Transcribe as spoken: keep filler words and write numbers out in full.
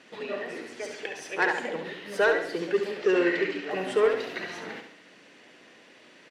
Voilà, donc ça c'est une petite, euh, petite console